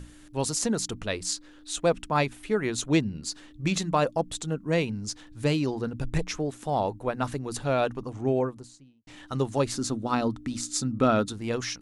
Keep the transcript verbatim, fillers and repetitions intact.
was a sinister place, swept by furious winds, beaten by obstinate rains, veiled in a perpetual fog where nothing was heard but the roar of the sea and the voices of wild beasts and birds of the ocean.